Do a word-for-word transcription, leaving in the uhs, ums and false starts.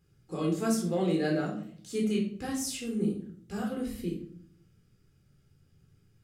Encore une fois, souvent les nanas qui étaient passionnées par le fait